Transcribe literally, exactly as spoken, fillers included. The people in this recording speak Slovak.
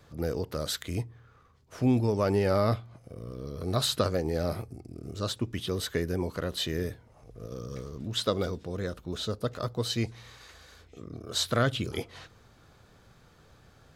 otázky fungovania, nastavenia zastupiteľskej demokracie, ústavného poriadku sa tak ako si strátili.